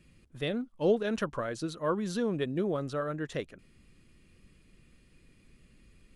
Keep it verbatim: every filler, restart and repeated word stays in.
Then, old enterprises are resumed and new ones are undertaken.